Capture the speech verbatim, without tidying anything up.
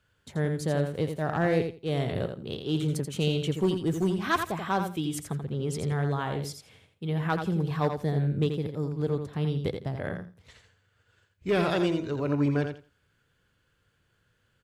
terms of if there are, you know, agents of change, if we if we have to have these companies in our lives, you know, how can we help them make it a little tiny bit better? Yeah, I mean, when we met